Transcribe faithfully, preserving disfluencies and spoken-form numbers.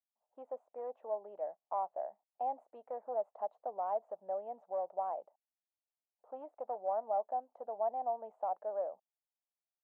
He's a spiritual leader, author, and speaker who has touched the lives of millions worldwide. Please give a warm welcome to the one and only Sadhguru.